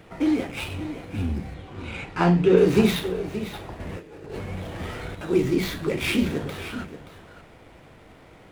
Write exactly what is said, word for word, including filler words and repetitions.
Mm. And uh, this, uh, this, uh, with this we achieved